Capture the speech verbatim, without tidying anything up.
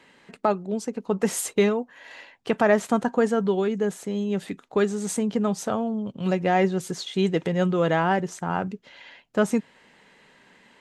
que bagunça que aconteceu, que aparece tanta coisa doida, assim, eu fico coisas assim que não são legais de assistir, dependendo do horário, sabe? Então, assim,